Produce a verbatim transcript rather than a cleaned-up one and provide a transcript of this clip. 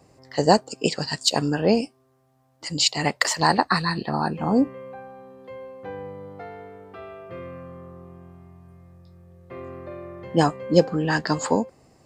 ከዛ ጥቂት ወተት ጨምሬ ትንሽ ደረቅ ስላለ አላለዋለሁ ያው የቡላ ገንፎ